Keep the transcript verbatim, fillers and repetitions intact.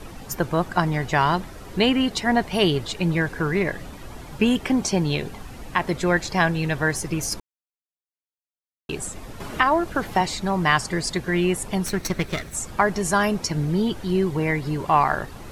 Is the book on your job? Maybe turn a page in your career. Be continued at the Georgetown University School. Our professional master's degrees and certificates are designed to meet you where you are